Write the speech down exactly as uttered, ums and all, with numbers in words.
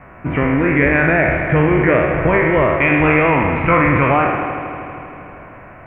From Liga M X, Toluca, Puebla, and León, starting July